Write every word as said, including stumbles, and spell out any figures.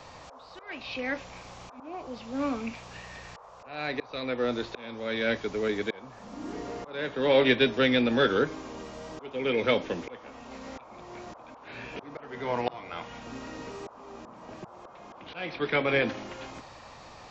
I'm sorry, Sheriff. What was wrong? I guess I'll never understand why you acted the way you did. But after all, you did bring in the murderer, with a little help from Flicker. We better be going along now. Thanks for coming in.